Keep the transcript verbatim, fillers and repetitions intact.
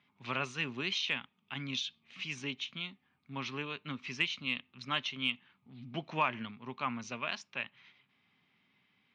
в рази вища, аніж фізичні, можливо, ну, фізичні в значенні в буквальному руками завести